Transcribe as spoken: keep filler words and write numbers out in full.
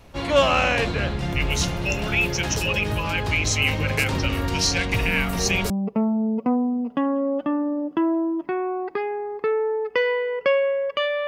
Good! It was forty to twenty-five V C U at halftime. The second half, same.